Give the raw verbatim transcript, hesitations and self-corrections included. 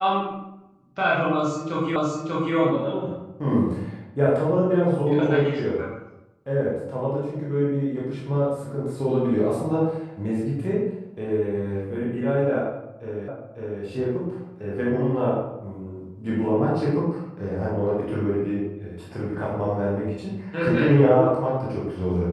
Tam performansı çok iyi çok iyi olmadı ama Hımm. Ya, tavada biraz zorluk birkaç ay olabiliyor. geçti. Evet, tavada çünkü böyle bir yapışma sıkıntısı olabiliyor. Aslında mezgiti, eee, böyle birayla, eee, eee, şey yapıp, eee, ve unla, ımm, bir bulamaç yapıp, eee, hani, ona bir tür böyle bir, eee, çıtır bir katman vermek için Evet, kırk evet, gün yağ doğru. atmak da çok güzel oluyor.